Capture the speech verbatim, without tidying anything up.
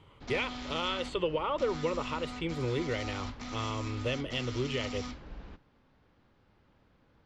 Yeah, uh, so the Wild are one of the hottest teams in the league right now. Um, them and the Blue Jackets.